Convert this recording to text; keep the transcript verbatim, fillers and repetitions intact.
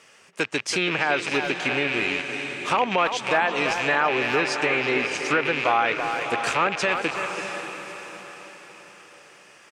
that the team has with the community, how much that is now in this day and age driven by the content that